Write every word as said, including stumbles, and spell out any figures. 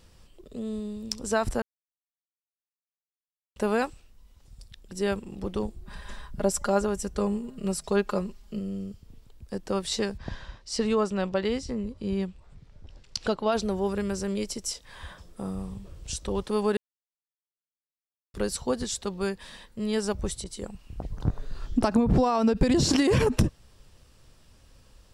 завтра ТВ, где буду рассказывать о том, насколько это вообще серьезная болезнь и как важно вовремя заметить, что у твоего ребенка происходит, чтобы не запустить ее. Так, мы плавно перешли от